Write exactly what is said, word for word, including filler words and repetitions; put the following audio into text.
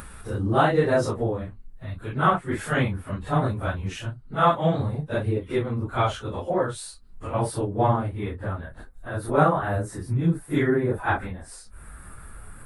delighted as a boy, and could not refrain from telling Vanyusha not only that he had given Lukashka the horse, but also why he had done it, as well as his new theory of happiness.